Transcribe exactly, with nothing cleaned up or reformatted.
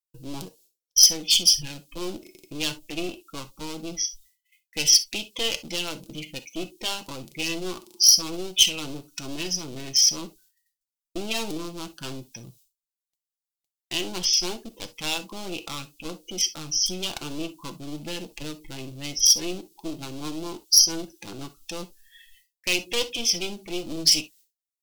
Sánchez Harpun Yapli Corporis, crespite della difectita organo sonum ce la nocturmeza verso, ia nova canto. En la sancta tago li alportis al sia amico Gruber proprain versoin cum la nomo Sancta Nocto, cae petis lin pri music